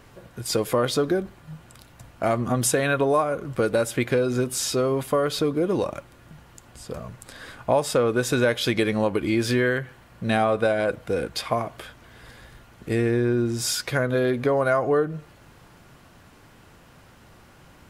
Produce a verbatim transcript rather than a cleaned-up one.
So far, so good. I'm, I'm saying it a lot, but that's because it's so far, so good a lot. So, also, this is actually getting a little bit easier now that the top is kind of going outward.